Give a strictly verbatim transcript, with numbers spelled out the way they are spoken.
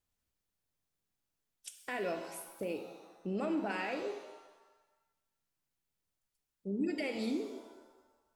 Alors, c'est Mumbai, New Delhi,